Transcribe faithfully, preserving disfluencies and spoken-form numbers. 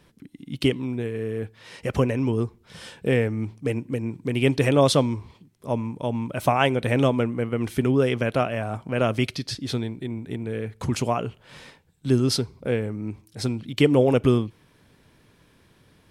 igennem øh, ja, på en anden måde. Øh, men, men, men igen, det handler også om, om, om erfaring, og det handler om, at man, hvad man finder ud af, hvad der er, hvad der er vigtigt i sådan en, en, en uh, kulturel ledelse. Øh, altså igennem årene er blevet